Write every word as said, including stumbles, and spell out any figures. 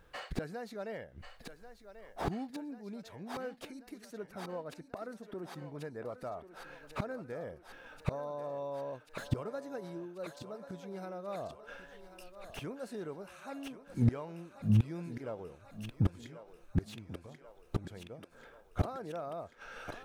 자, 지난 시간에 자, 지난 시간에 부분군이 정말 케이티엑스를 탄 것과 같이 빠른 속도로 진군해 내려왔다 하는데 어, 여러 가지가 이유가 있지만 그 중에 하나가 기억나세요, 여러분? 한명윤이라고요. 누구지? 내 친구인가? 동창인가? 가 아니라